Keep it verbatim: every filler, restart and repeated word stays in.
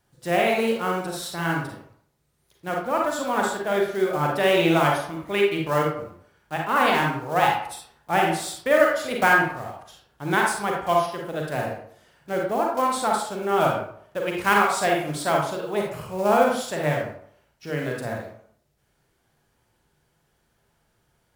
daily understanding. Now, God doesn't want us to go through our daily lives completely broken. Like, I am wrecked. I am spiritually bankrupt. And that's my posture for the day. No, God wants us to know that we cannot save Himself, so that we're close to Him during the day.